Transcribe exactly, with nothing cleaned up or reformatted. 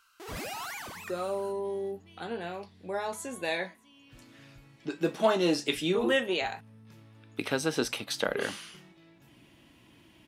go... I don't know. Where else is there? The, the point is, if you... Olivia. Because this is Kickstarter,